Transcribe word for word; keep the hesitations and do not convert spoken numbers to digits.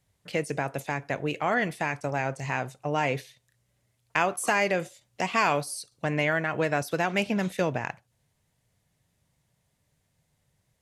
kids about the fact that we are in fact allowed to have a life outside of the house when they are not with us without making them feel bad.